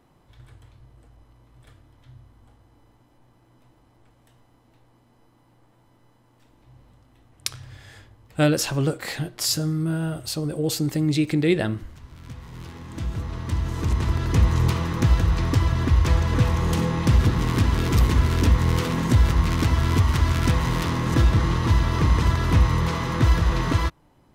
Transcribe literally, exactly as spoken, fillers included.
Uh, let's have a look at some uh, some of the awesome things you can do then.